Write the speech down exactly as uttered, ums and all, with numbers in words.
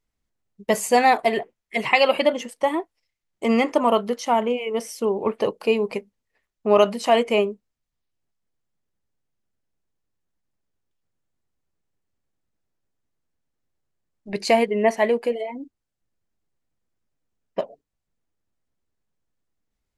بس انا ال- الحاجه الوحيده اللي شفتها ان انت ما ردتش عليه بس وقلت اوكي وكده، وما ردتش عليه تاني. بتشاهد الناس عليه وكده يعني. طب